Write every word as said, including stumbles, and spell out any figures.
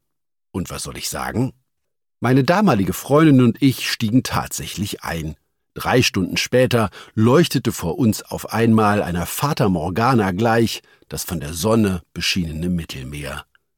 Und was soll ich sagen? Meine damalige Freundin und ich stiegen tatsächlich ein. Drei Stunden später leuchtete vor uns auf einmal einer Fata Morgana gleich das von der Sonne beschienene Mittelmeer.